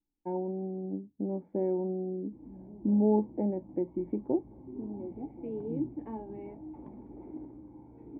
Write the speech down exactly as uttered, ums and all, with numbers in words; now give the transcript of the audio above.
a un, no sé, un mood en específico. Sí, a ver.